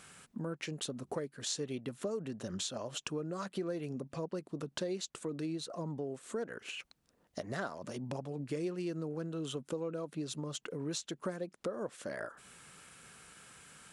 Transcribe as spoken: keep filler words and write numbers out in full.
Merchants of the Quaker City devoted themselves to inoculating the public with a taste for these humble fritters, and now they bubble gaily in the windows of Philadelphia's most aristocratic thoroughfare.